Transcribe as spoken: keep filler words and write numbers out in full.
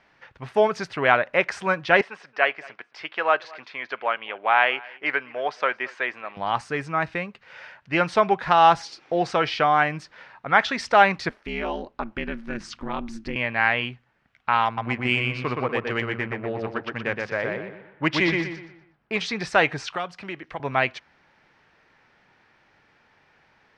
The performances throughout are excellent. Jason Sudeikis in particular just continues to blow me away, even more so this season than last season, I think. The ensemble cast also shines. I'm actually starting to feel a bit of the Scrubs D N A um, within sort of what they're doing within the walls of Richmond F C, which is interesting to say because Scrubs can be a bit problematic.